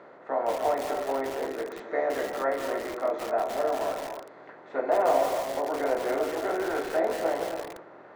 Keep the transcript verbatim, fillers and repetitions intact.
from a point to point is expanded greatly because of that wear mark. So now, what we're going to do is we're going to do the same thing